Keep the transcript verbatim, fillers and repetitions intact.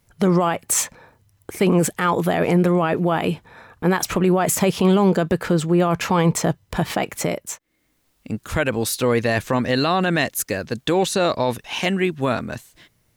the right things out there in the right way. And that's probably why it's taking longer, because we are trying to perfect it. Incredible story there from Ilana Metzger, the daughter of Henry Wormuth.